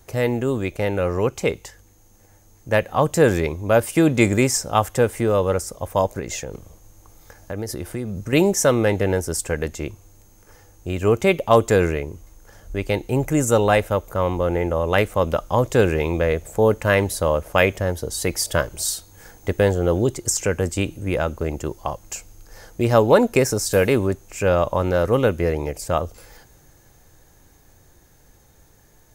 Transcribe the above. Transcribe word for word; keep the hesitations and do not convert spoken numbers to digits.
can do, we can uh, rotate that outer ring by a few degrees after a few hours of operation. That means, if we bring some maintenance strategy, we rotate outer ring, we can increase the life of component or life of the outer ring by four times or five times or six times, depends on the which strategy we are going to opt. We have one case study which uh, on the roller bearing itself.